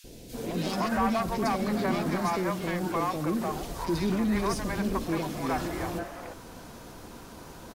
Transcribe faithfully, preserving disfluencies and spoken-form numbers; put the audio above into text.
और दादा को मैं आपके चैनल के माध्यम से प्रणाम करता हूँ, जिन्होंने मेरे सपने को पूरा किया।